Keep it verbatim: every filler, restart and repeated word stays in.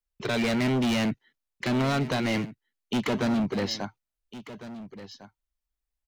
mentre li anem dient que no l'entenem i que tenim pressa.